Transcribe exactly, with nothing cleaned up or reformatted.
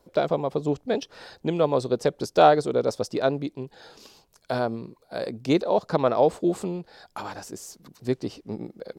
Ich habe da einfach mal versucht, Mensch, nimm doch mal so Rezept des Tages oder das, was die anbieten. Ähm, äh, geht auch, kann man aufrufen, aber das ist wirklich,